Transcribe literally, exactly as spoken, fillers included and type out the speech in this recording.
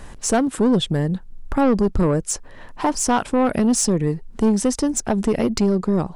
Some foolish men, probably poets, have sought for and asserted the existence of the ideal girl.